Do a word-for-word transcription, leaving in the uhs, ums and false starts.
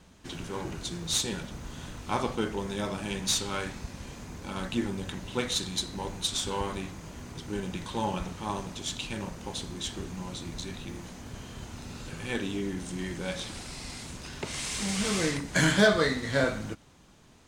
to developments in the Senate. Other people, on the other hand, say, uh, given the complexities of modern society, has been in decline, the Parliament just cannot possibly scrutinise the executive. How do you view that? Well, having, having had